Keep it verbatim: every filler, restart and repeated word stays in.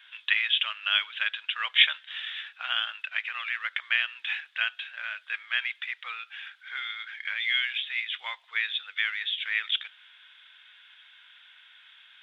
days done now without interruption, and I can only recommend that uh, the many people who uh, use these walkways and the various trails can